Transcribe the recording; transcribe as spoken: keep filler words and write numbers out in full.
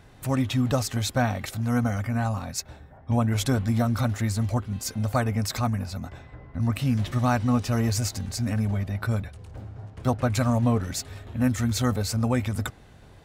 forty-two Duster Spags from their American allies, who understood the young country's importance in the fight against communism and were keen to provide military assistance in any way they could. Built by General Motors and entering service in the wake of the